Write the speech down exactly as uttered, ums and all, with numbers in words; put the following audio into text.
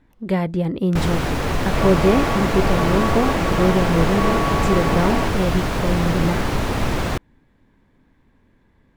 Guardian Angel: Akonde, Lupita Nyong'o, Gloria Murillo, Otile Brown, Eric Wainaina.